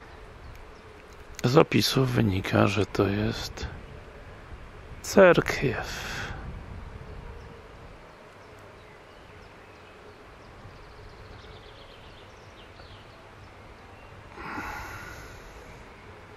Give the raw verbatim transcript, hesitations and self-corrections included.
Z opisu wynika, że to jest cerkiew.